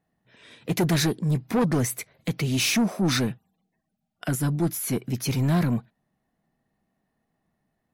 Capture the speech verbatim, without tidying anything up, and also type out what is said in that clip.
Это даже не подлость, это еще хуже. Озаботься ветеринаром